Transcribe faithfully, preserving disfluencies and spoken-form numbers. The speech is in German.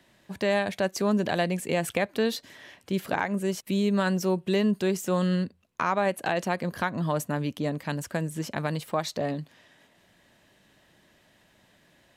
auf der Station, sind allerdings eher skeptisch. Die fragen sich, wie man so blind durch so einen Arbeitsalltag im Krankenhaus navigieren kann. Das können sie sich einfach nicht vorstellen.